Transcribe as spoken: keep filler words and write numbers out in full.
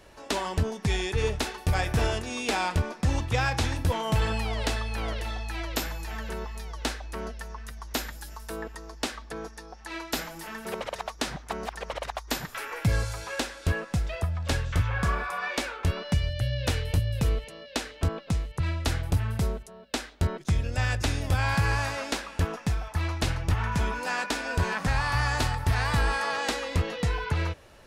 Vamos querer Caetania, o que há de bom.